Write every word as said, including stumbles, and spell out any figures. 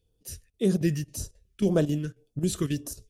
Erdédit, tourmaline, muscovite.